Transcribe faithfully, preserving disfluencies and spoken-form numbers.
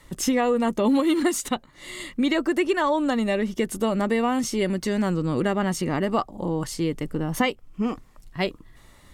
違うなと思いました。魅力的な女になる秘訣と鍋ワン シーエム 中などの裏話があれば教えてください、うん、はい。